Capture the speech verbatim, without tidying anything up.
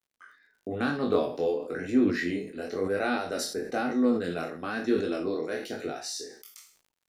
Un anno dopo, Ryuji la troverà ad aspettarlo nell'armadio della loro vecchia classe.